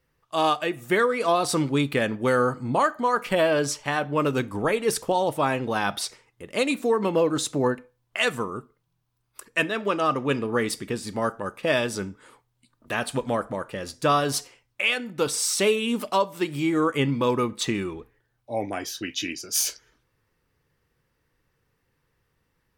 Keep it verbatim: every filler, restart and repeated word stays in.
Uh, a very awesome weekend where Marc Marquez had one of the greatest qualifying laps in any form of motorsport ever, and then went on to win the race because he's Marc Marquez, and that's what Marc Marquez does. And the save of the year in Moto two. Oh my sweet Jesus.